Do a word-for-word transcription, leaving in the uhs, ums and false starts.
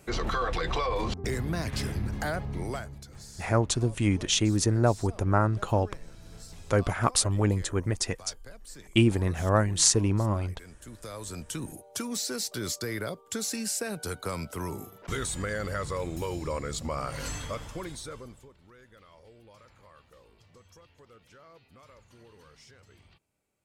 Is currently closed. Imagine Atlantis. Held to the view that she was in love with the man Cobb, though perhaps unwilling to admit it, even in her own silly mind. In two thousand two, two sisters stayed up to see Santa come through. This man has a load on his mind. A twenty-seven foot rig and a whole lot of cargo. The truck for the job, not a Ford or a Chevy.